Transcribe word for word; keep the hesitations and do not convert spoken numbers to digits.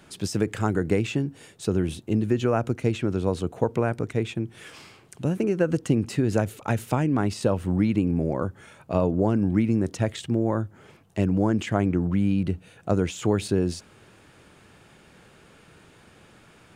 specific congregation. So there's individual application, but there's also corporate application. But I think the other thing, too, is I, I find myself reading more. Uh, one, reading the text more, and one, trying to read other sources.